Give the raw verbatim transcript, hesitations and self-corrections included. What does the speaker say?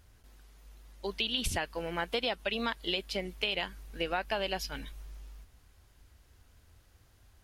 Utiliza como materia prima leche entera de vaca de la zona.